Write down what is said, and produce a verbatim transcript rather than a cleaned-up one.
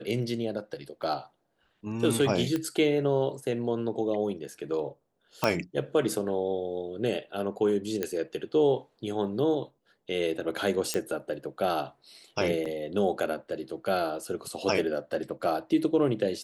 エンジニアだったりとか、ちょっとそういう技術系の専門の子が多いんですけど、はい。やっぱりそのね、あのこういうビジネスやってると、日本の、えー例えば介護施設だったりとか、はい。えー農家だったりとか、それこそホはい。テルだったりとかっていうところに対し